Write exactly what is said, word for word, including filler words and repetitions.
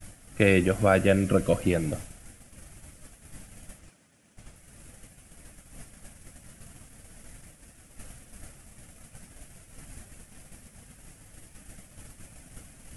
que ellos vayan recogiendo.